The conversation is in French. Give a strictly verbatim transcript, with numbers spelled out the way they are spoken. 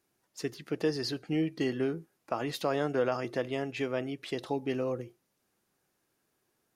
Cette hypothèse est soutenue dès le par l'historien de l'art italien Giovanni Pietro Bellori.